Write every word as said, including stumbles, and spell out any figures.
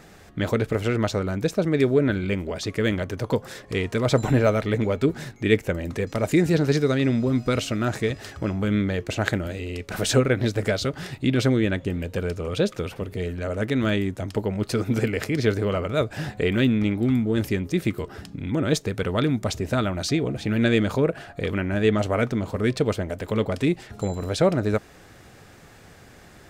mejores profesores más adelante. Esta es medio buena en lengua, así que venga, te tocó. Eh, te vas a poner a dar lengua tú directamente. Para ciencias necesito también un buen personaje, bueno, un buen eh, personaje no, eh, profesor en este caso, y no sé muy bien a quién meter de todos estos, porque la verdad que no hay tampoco mucho donde elegir, si os digo la verdad. Eh, no hay ningún buen científico. Bueno, este, pero vale un pastizal aún así. Bueno, si no hay nadie mejor, eh, bueno, nadie más barato, mejor dicho, pues venga, te coloco a ti como profesor. Necesito...